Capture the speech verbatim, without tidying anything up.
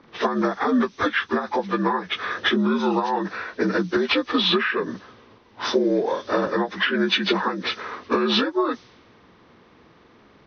thunder and the pitch black of the night to move around in a better position for uh, an opportunity to hunt. Uh, zebra